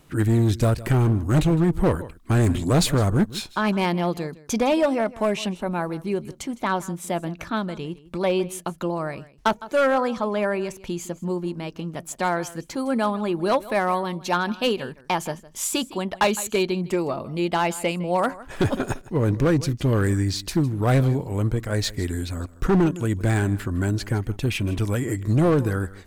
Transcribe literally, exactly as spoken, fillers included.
Reviews dot com Rental Report. My name's Les Roberts. I'm Ann Elder. Today you'll hear a portion from our review of the two thousand seven comedy Blades of Glory, a thoroughly hilarious piece of movie making that stars the two and only Will Ferrell and Jon Heder as a sequined ice skating duo. Need I say more? Well, in Blades of Glory, these two rival Olympic ice skaters are permanently banned from men's competition until they ignore their